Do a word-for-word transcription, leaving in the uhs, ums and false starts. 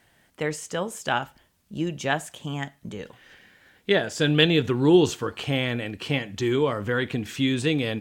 There's still stuff you just can't do. Yes, and many of the rules for can and can't do are very confusing, and